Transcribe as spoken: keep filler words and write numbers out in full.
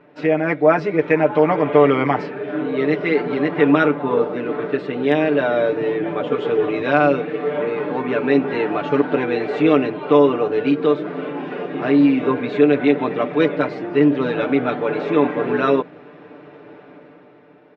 Sean adecuadas y que estén a tono con todo lo demás. Y en este, y en este marco de lo que usted señala, de mayor seguridad, eh, obviamente mayor prevención en todos los delitos, hay dos visiones bien contrapuestas dentro de la misma coalición. Por un lado,